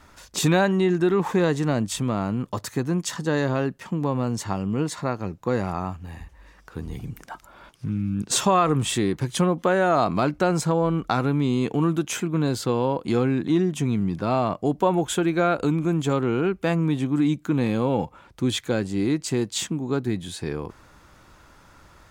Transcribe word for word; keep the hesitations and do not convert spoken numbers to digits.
지난 일들을 후회하진 않지만 어떻게든 찾아야 할 평범한 삶을 살아갈 거야. 네, 그런 얘기입니다. 음, 서아름 씨, 백천 오빠야, 말단 사원 아름이 오늘도 출근해서 열일 중입니다. 오빠 목소리가 은근 저를 백뮤직으로 이끄네요. 두 시까지 제 친구가 돼주세요.